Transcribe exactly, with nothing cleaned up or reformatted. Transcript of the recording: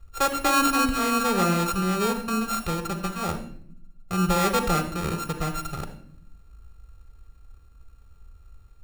but found sometimes a way to move from the shape of the heart, and there the doctor is the best part.